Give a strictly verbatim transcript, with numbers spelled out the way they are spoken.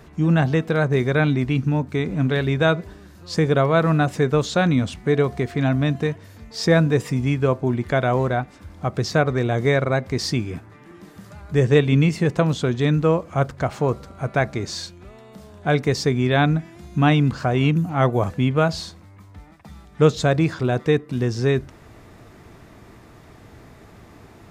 y unas letras de gran lirismo que en realidad se grabaron hace dos años, pero que finalmente se han decidido a publicar ahora a pesar de la guerra que sigue. Desde el inicio estamos oyendo Atkafot, ataques, al que seguirán Maim Haim, aguas vivas, Lo Tzarich Latet Lezet,